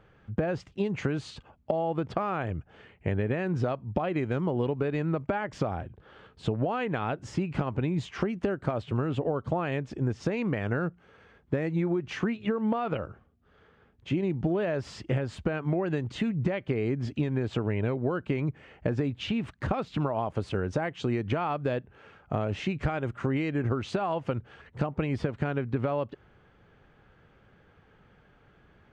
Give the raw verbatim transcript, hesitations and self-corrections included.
best interests all the time, and it ends up biting them a little bit in the backside. So why not see companies treat their customers or clients in the same manner that you would treat your mother? Jeannie Bliss has spent more than two decades in this arena working as a chief customer officer. It's actually a job that uh, she kind of created herself, and companies have kind of developed